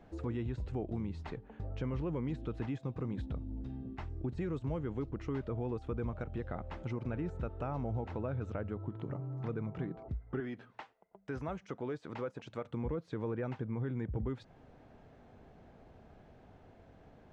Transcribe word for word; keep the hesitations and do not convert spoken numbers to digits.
своє єство у місті, чи, можливо, місто – це дійсно про місто. У цій розмові ви почуєте голос Вадима Карп'яка, журналіста та мого колеги з Радіо Культура. Вадиме, привіт. Привіт. Ти знав, що колись в двадцять четвертому році Валеріан Підмогильний побився